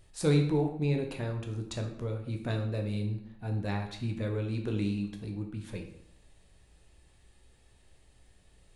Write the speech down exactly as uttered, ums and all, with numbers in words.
So he brought me an account of the temper he found them in, and that he verily believed they would be faithful.